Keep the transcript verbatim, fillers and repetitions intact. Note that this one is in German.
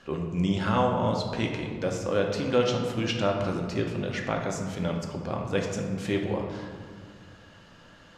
Und Ni Hao aus Peking, das ist euer Team Deutschland Frühstart, präsentiert von der Sparkassenfinanzgruppe am sechzehnten Februar.